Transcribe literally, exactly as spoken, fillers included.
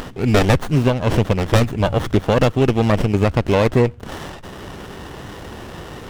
in der letzten Saison auch schon von den Fans immer oft gefordert wurde, wo man schon gesagt hat, Leute,